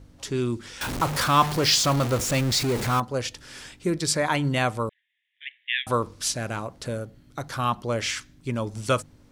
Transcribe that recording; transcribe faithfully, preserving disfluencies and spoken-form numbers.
to accomplish some of the things he accomplished, he would just say, I never, I never set out to accomplish, you know, the